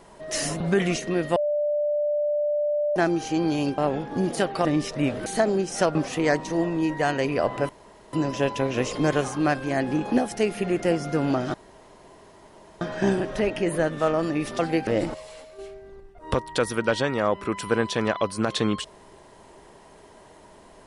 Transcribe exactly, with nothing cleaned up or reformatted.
Byliśmy w nami się nie bał, nic o szczęśliwy. Sami są przyjaciółmi, dalej o pewnych rzeczach żeśmy rozmawiali. No w tej chwili to jest duma. Człowiek jest zadowolony i człowiek. Podczas wydarzenia oprócz wręczenia odznaczeń i